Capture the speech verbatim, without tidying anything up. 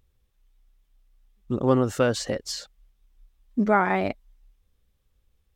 One of the first hits. Right.